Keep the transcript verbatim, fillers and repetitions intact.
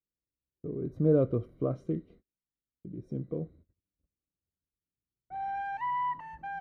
So it's made out of plastic, pretty simple.